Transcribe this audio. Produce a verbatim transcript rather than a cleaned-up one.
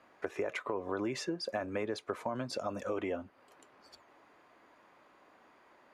for theatrical releases and made his performance on the Odeon.